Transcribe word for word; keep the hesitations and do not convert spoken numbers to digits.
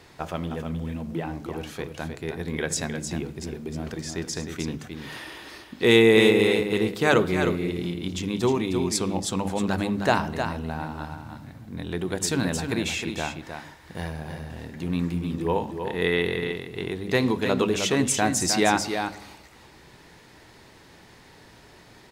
la famiglia del Mulino Bianco, perfetta, anche ringraziando Dio, che sarebbe una tristezza infinita. E, ed è chiaro che i, i genitori sono, sono fondamentali nell'educazione, nella crescita eh, di un individuo, e, e ritengo che l'adolescenza anzi sia